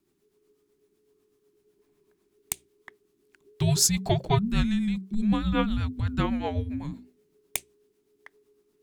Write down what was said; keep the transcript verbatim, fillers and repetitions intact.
To si kɔkɔ de lilikpo me la le gbedamawo me.